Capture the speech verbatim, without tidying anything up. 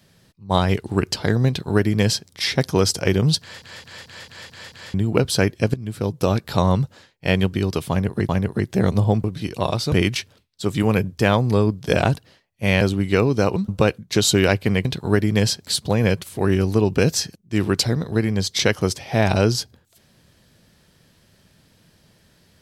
my retirement readiness checklist items. New website, evan neufeld dot com, and you'll be able to find it right, find it right there on the home would be awesome page. So if you want to download that as we go, that one, but just so I can readiness explain it for you a little bit, the retirement readiness checklist has